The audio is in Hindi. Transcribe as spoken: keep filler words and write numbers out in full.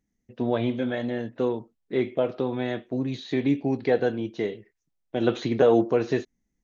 तो वहीं पे मैंने तो एक बार तो मैं पूरी सीढ़ी कूद गया था नीचे, मतलब सीधा ऊपर से